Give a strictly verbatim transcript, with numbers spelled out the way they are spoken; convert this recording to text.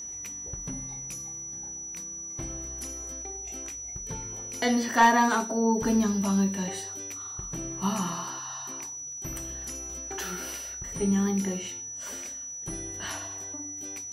Dan sekarang aku kenyang banget guys. Wah, aduh, kekenyangan guys.